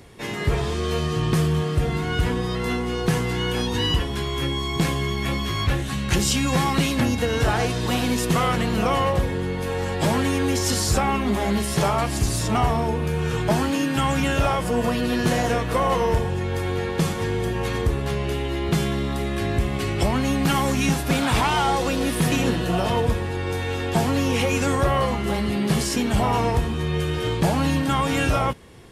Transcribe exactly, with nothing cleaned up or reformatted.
Cause you only need the light when it's burning low, only miss the sun when it starts to snow, only know you love her when you let her go, only know you've been high when you're feeling low, only hate the road when you're missing home, only know you love